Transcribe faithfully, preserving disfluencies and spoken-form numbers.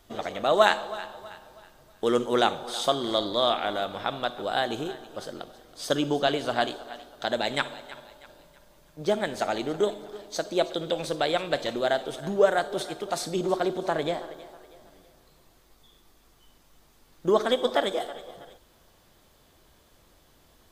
makanya bawa ulun ulang sallallahu ala Muhammad wa alihi wasallam seribu kali sehari, kada banyak. Jangan sekali duduk setiap tuntung sembahyang baca dua ratus. dua ratus itu tasbih dua kali putar aja. Dua kali putar aja.